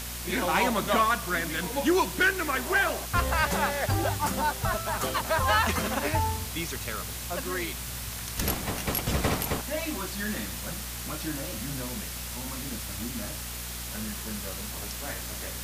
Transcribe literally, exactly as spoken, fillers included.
I am a god, Brandon. You will bend to my will! These are terrible. Agreed. Hey, what's your name? What? What's your name? You know me. Oh my goodness, have we met? I'm your twin brother. Oh, that's right. Okay.